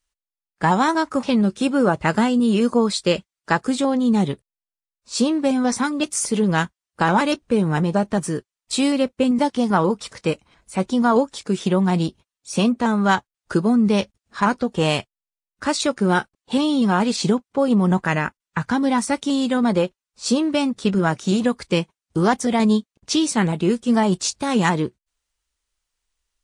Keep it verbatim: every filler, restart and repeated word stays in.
側学辺の基部は互いに融合して学状になる。身弁は三列するが、側裂片は目立たず、中裂片だけが大きくて、先が大きく広がり、先端はくぼんでハート形。褐色は変異があり白っぽいものから赤紫色まで、身弁基部は黄色くて、上面に小さな隆起がいち体ある。